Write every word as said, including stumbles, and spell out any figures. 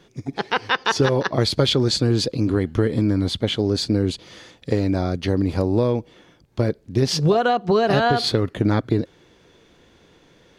So our special listeners in Great Britain and our special listeners in uh, Germany, hello. But this what up, what episode up? could not be... An-